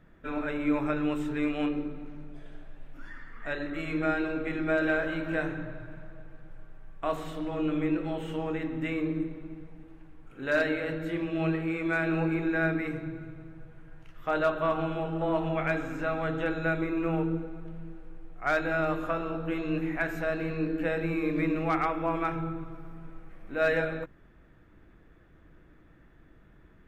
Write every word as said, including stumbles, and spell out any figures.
أيها المسلمون، الإيمان بالملائكة أصل من أصول الدين، لا يتم الإيمان إلا به. خلقهم الله عز وجل من نور على خلق حسن كريم وعظمة، لا يأكل